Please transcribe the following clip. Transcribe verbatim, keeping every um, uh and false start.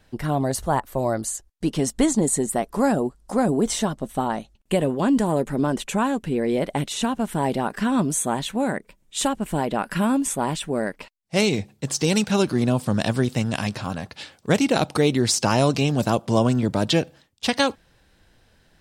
commerce platforms. Because businesses that grow, grow with Shopify. Get a one dollar per month trial period at shopify.com slash work. Shopify.com slash work. Hey, it's Danny Pellegrino from Everything Iconic. Ready to upgrade your style game without blowing your budget? Check out